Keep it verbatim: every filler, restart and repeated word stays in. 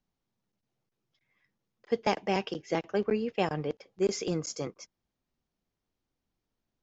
Put that back exactly where you found it, this instant.